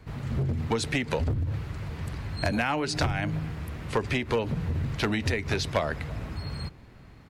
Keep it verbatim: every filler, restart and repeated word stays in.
was people. And now it's time for people to retake this park.